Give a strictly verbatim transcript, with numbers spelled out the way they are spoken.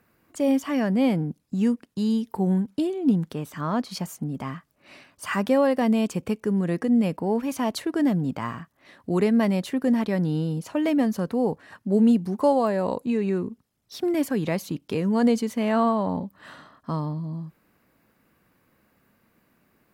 번째 사연은 육이공일 님께서 주셨습니다. 사 개월간의 재택근무를 끝내고 회사 출근합니다. 오랜만에 출근하려니 설레면서도 몸이 무거워요. 유유. 힘내서 일할 수 있게 응원해주세요. 어...